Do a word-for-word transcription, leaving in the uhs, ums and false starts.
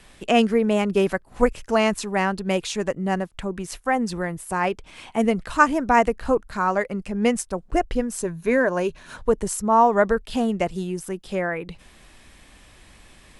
The angry man gave a quick glance around to make sure that none of Toby's friends were in sight, and then caught him by the coat collar and commenced to whip him severely with the small rubber cane that he usually carried.